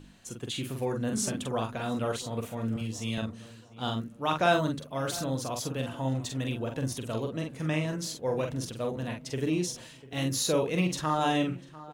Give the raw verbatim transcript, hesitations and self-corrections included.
that the Chief of Ordnance sent to Rock Island Arsenal to form the museum. Um, Rock Island Arsenal has also been home to many weapons development commands or weapons development activities. And so anytime